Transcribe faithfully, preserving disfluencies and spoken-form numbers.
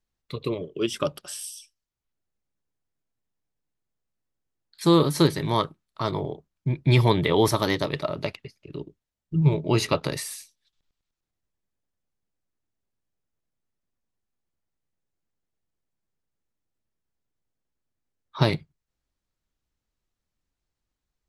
とても美味しかったです。そう、そうですね。まあ、あの、に日本で大阪で食べただけですけど、もう美味しかったです。はい。